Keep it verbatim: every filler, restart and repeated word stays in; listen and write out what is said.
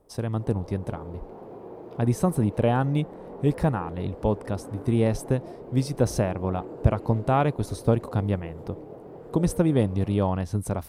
essere mantenuti entrambi. A distanza di tre anni, il canale, il podcast di Trieste, visita Servola per raccontare questo storico cambiamento. Come sta vivendo il rione senza la